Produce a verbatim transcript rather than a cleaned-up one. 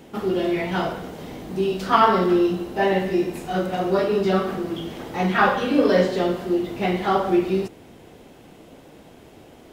food on your health, the economy benefits of avoiding junk food, and how eating less junk food can help reduce